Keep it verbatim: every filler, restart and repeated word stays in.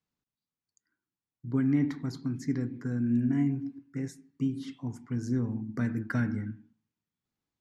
Bonete was considered the ninth best beach of Brazil by "The Guardian".